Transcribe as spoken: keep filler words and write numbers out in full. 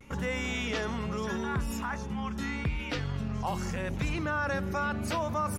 امروز آخه بی معرفت تو واسه